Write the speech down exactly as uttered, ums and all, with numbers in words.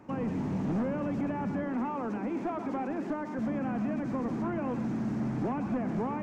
Really get out there and holler. Now, he talked about his tractor being identical to Frill's. Watch that bright